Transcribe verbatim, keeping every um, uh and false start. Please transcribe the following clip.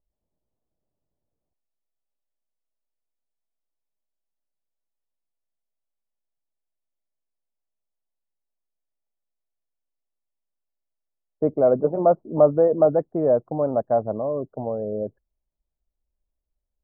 Sí, claro, yo soy más, más de, más de actividades como en la casa, ¿no? Como de